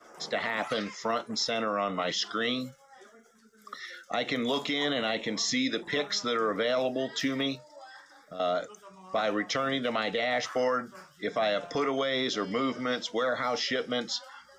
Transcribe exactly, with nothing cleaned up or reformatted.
to happen front and center on my screen. I can look in and I can see the picks that are available to me uh, by returning to my dashboard. If I have putaways or movements, warehouse shipments,